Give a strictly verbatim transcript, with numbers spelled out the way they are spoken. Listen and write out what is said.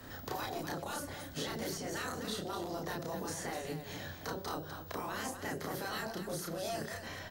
Пані також вжити всі заходи, щоб воно було тепло у оселі. Тобто провести профілактику своїх